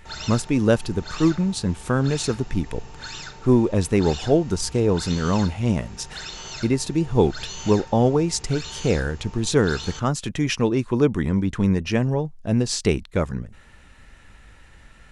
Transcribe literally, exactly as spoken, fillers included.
must be left to the prudence and firmness of the people, who, as they will hold the scales in their own hands, it is to be hoped will always take care to preserve the constitutional equilibrium between the general and the state government.